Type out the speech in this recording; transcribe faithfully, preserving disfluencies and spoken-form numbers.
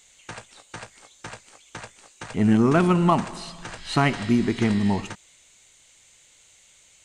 In eleven months, Site B became the most